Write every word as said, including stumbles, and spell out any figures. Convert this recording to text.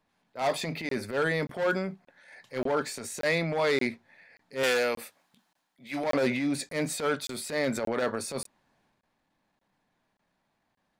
The option key is very important. It works the same way if you want to use inserts or sends or whatever. So